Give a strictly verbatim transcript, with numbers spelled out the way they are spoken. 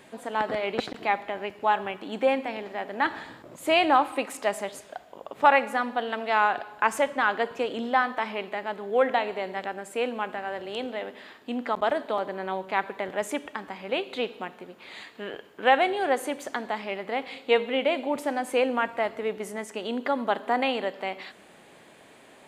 ಒಂದ್ಸಲಾದ additional capital requirement ಇದೆ ಅಂತ ಹೇಳಿದ್ರೆ ಅದನ್ನು sale of fixed assets. For example ನಮಗೆ ಆ ಅಸೆಟ್ನ ಅಗತ್ಯ ಇಲ್ಲ ಅಂತ ಹೇಳಿದಾಗ, ಅದು ಓಲ್ಡ್ ಆಗಿದೆ ಅಂದಾಗ ಅದನ್ನು ಸೇಲ್ ಮಾಡಿದಾಗ ಅದರಲ್ಲಿ ಏನು ರೆವೆ ಇನ್ಕಮ್ ಬರುತ್ತೋ ಅದನ್ನು ನಾವು ಕ್ಯಾಪಿಟಲ್ ರೆಸಿಪ್ಟ್ ಅಂತ ಹೇಳಿ ಟ್ರೀಟ್ ಮಾಡ್ತೀವಿ. ರೆವೆನ್ಯೂ ರೆಸಿಪ್ಟ್ಸ್ ಅಂತ ಹೇಳಿದ್ರೆ ಎವ್ರಿ ಡೇ ಗೂಡ್ಸನ್ನು ಸೇಲ್ ಮಾಡ್ತಾ ಇರ್ತೀವಿ, ಬಿಸ್ನೆಸ್ಗೆ ಇನ್ಕಮ್ ಬರ್ತಾನೆ ಇರುತ್ತೆ.